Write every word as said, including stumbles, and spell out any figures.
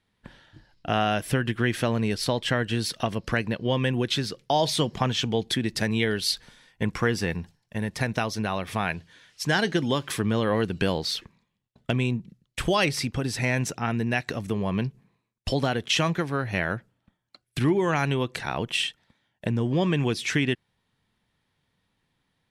uh, third-degree felony assault charges of a pregnant woman, which is also punishable two to ten years in prison and a ten thousand dollars fine. It's not a good look for Miller or the Bills. I mean, twice he put his hands on the neck of the woman, pulled out a chunk of her hair, threw her onto a couch, and the woman was treated